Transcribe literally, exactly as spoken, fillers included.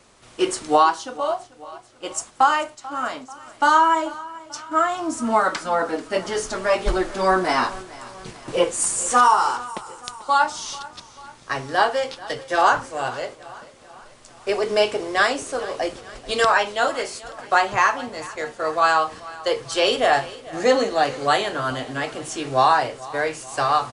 It's washable. It's five times, five times more absorbent than just a regular doormat. It's soft, it's plush. I love it. The dogs love it. It would make a nice little, like, you know, I noticed by having this here for a while that Jada really liked laying on it, and I can see why. It's very soft.